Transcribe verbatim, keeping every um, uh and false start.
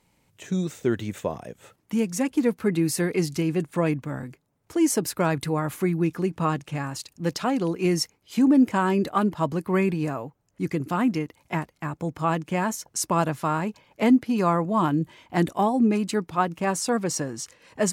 two thirty-five. The executive producer is David Freudberg. Please subscribe to our free weekly podcast. The title is Humankind on Public Radio. You can find it at Apple Podcasts, Spotify, N P R One, and all major podcast services, as